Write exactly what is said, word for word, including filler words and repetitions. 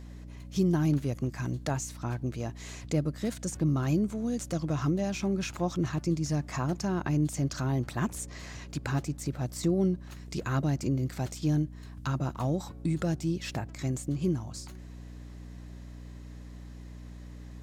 hineinwirken kann, das fragen wir. Der Begriff des Gemeinwohls, darüber haben wir ja schon gesprochen, hat in dieser Charta einen zentralen Platz. Die Partizipation, die Arbeit in den Quartieren, aber auch über die Stadtgrenzen hinaus.